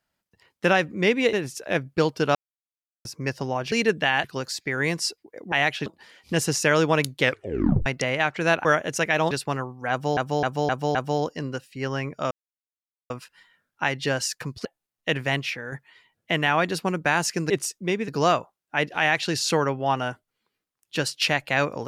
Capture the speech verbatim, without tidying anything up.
that I've maybe it's, I've built it up as mythological did that experience. I actually don't necessarily want to get my day after that, where it's like I don't just want to revel, revel, revel, revel, revel in the feeling of, of I just complete adventure, and now I just want to bask in the. It's maybe the glow. I I actually sort of want to just check out a little.